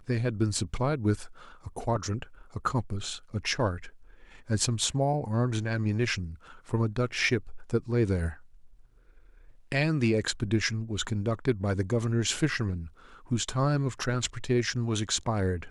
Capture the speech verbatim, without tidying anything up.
They had been supplied with a quadrant, a compass, a chart, and some small arms and ammunition from a Dutch ship that lay there. And the expedition was conducted by the governor's fishermen, whose time of transportation was expired.